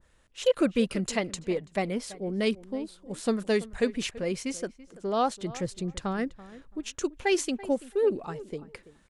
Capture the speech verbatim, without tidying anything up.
She could be content to be at Venice or Naples or some of those popish places at the last interesting time, which took place in Corfu, I think.